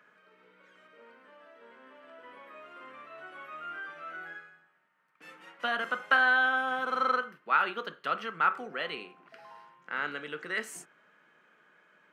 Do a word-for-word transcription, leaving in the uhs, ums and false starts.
Wow, you got the dungeon map already. And let me look at this.